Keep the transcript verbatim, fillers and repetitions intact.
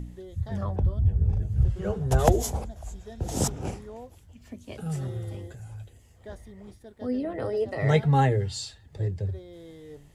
No. You don't know? You forget oh, something. God. Well, you don't know either. Mike Myers played the